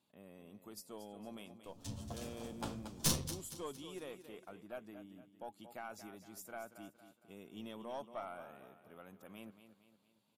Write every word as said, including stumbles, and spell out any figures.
eh, in questo momento. Eh, è giusto dire che al di là dei pochi casi registrati eh, in Europa, eh, prevalentemente